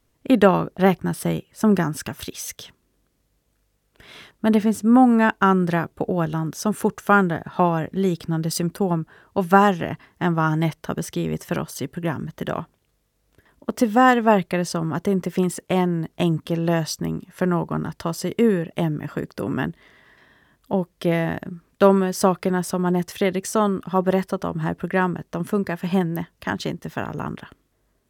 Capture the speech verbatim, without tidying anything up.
idag räknar sig som ganska frisk. Men det finns många andra på Åland som fortfarande har liknande symptom och värre än vad Anette har beskrivit för oss i programmet idag. Och tyvärr verkar det som att det inte finns en enkel lösning för någon att ta sig ur M E-sjukdomen. Och eh, de sakerna som Anette Fredriksson har berättat om här i programmet, de funkar för henne, kanske inte för alla andra.